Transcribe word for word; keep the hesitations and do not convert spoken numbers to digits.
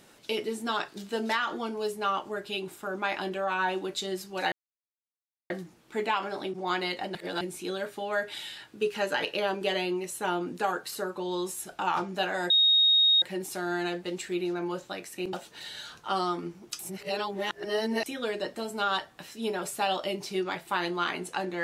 it is not, the matte one was not working for my under eye, which is what I predominantly wanted another concealer for, because I am getting some dark circles um, that are a concern. I've been treating them with like skin stuff. Um, and a concealer that does not, you know, settle into my fine lines under